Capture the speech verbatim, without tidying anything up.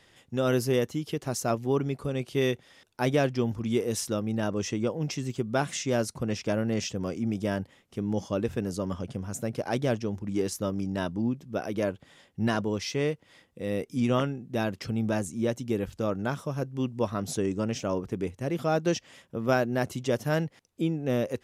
نارضایتی که تصور میکنه که اگر جمهوری اسلامی نباشه، یا اون چیزی که بخشی از کنشگران اجتماعی میگن که مخالف نظام حاکم هستن، که اگر جمهوری اسلامی نبود و اگر نباشه ایران در چنین وضعیتی گرفتار نخواهد بود، با همسایگانش روابط بهتری خواهد داشت و نتیجتاً این